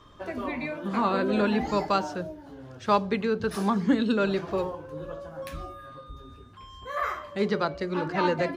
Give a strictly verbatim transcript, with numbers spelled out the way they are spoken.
হ্যাঁ ললিপপ আছে সব ভিডিওতে তোমার মেয়ে ললিপপ এই যে বাচ্চাগুলো খেলে দেখ